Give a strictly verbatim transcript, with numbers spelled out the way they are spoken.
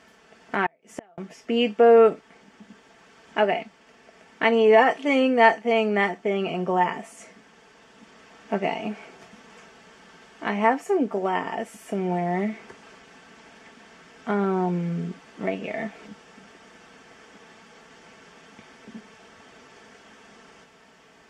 Alright, so, speedboat. Okay. I need that thing, that thing, that thing, and glass. Okay. I have some glass somewhere. Um, right here.